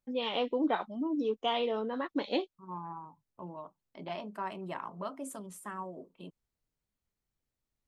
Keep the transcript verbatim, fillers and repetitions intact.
Nhà em cũng rộng, có nhiều cây rồi, nó mát mẻ. Ờ, ừ. Để em coi em dọn bớt cái sân sau thì